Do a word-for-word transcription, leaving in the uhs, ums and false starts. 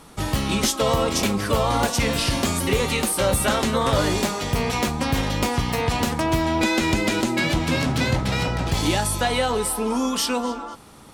И что очень хочешь встретиться со мной. Я стоял и слушал